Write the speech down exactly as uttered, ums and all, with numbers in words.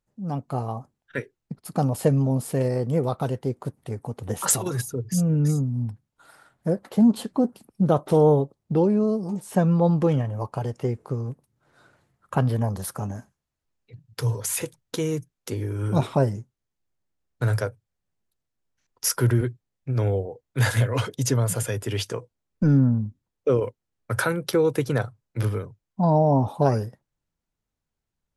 なんか、はい。いくつかの専門性に分かれていくっていうことですあ、そうです、か？そうです。うんうんうん。え、建築だと、どういう専門分野に分かれていく感じなんですかね？と、設計っていあ、う、はい。まあなんか、作るのを、なんだろう、一番支えてる人うん。と、まあ環境的な部分。ああ、はい。